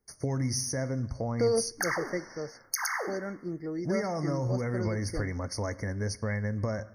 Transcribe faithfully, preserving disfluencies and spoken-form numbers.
forty-seven points. Todos los efectos fueron incluidos. We all know who everybody's pretty much liking in this, Brandon, but